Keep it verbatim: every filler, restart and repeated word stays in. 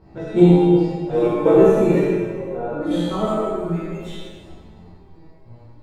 But in, uh, what is here, uh, which is not